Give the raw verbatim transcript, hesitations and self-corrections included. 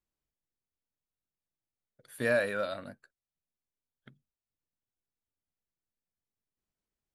فيها ايه بقى هناك؟